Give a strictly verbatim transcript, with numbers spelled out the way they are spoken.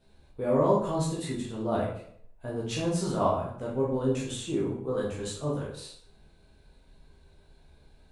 We are all constituted alike, and the chances are that what will interest you will interest others.